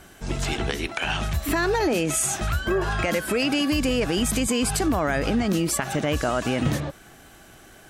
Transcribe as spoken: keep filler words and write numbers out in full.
We feel very proud. Families. Get a free D V D of East Disease tomorrow in the new Saturday Guardian.